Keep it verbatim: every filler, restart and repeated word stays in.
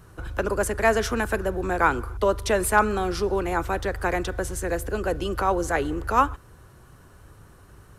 Pentru că se creează și un efect de bumerang. Tot ce înseamnă în jurul unei afaceri care începe să se restrângă din cauza I M C A